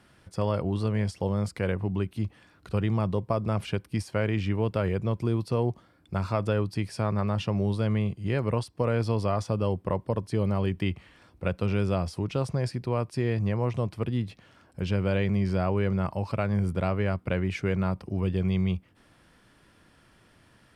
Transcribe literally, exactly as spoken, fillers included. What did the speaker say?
celé územie Slovenskej republiky, ktorý má dopad na všetky sféry života jednotlivcov, nachádzajúcich sa na našom území, je v rozpore so zásadou proporcionality, pretože za súčasnej situácie nemožno tvrdiť, že verejný záujem na ochrane zdravia prevyšuje nad uvedenými.